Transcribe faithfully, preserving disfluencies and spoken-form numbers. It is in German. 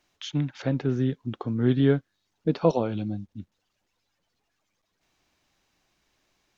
Action, Fantasy und Komödie mit Horrorelementen.